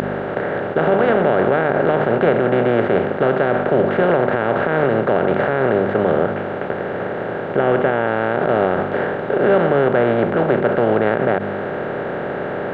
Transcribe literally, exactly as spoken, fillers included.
แล้วเขาก็ยังบอกว่าเราสังเกตดูดีๆสิเราจะผูกเชือกรองเท้าข้างหนึ่งก่อนอีกข้างหนึ่งเสมอเราจะเอ่อเอื้อมมือไปหยิบลูกบิดประตูเนี่ยแบบ